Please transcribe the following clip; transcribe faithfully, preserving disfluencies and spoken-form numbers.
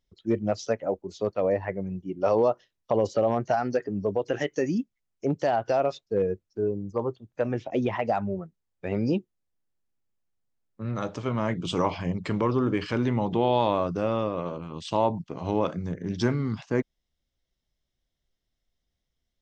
تطوير نفسك او كورسات او اي حاجه من دي، اللي هو خلاص طالما انت عندك انضباط الحته دي، انت هتعرف ت- تنضبط وتكمل في اي حاجه عموما. فاهمني؟ أمم، اتفق معاك بصراحة. يمكن برضو اللي بيخلي الموضوع ده صعب هو ان الجيم محتاج